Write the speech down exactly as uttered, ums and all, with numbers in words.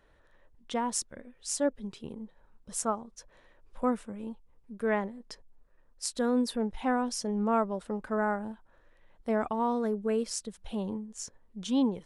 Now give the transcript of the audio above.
jasper, serpentine, basalt, porphyry, granite, stones from Paros and marble from Carrara. They are all a waste of pains, genius